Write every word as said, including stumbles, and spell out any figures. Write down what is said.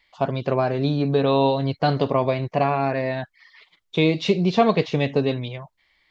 farmi trovare libero, ogni tanto provo a entrare. Ci- ci- diciamo che ci metto del mio.